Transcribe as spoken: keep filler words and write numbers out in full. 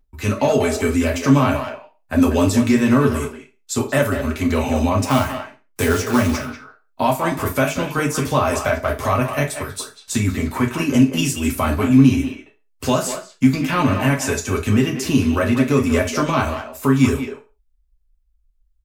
can always go the extra mile, and the ones who get in early so everyone can go home on time. There's Grainger, offering professional-grade supplies backed by product experts so you can quickly and easily find what you need. Plus, you can count on access to a committed team ready to go the extra mile for you.